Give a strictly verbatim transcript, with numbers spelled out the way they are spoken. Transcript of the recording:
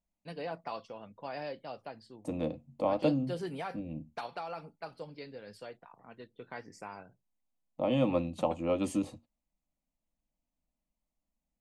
那个要倒球很快，要要有战术，真的对啊，就就是你要倒到让、嗯、让中间的人摔倒，然后就就开始杀了。啊，因为我们小学校就是